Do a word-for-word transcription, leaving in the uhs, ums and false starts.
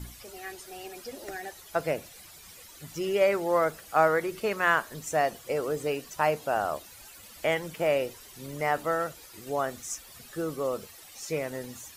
man's name and didn't learn it. Okay. D A Rourke already came out and said it was a typo. N K never once Googled Shannon's